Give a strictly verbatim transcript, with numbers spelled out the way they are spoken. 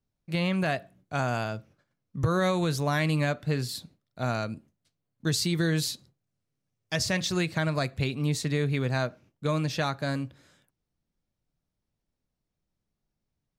game that uh, Burrow was lining up his um, receivers essentially kind of like Peyton used to do. He would have go in the shotgun,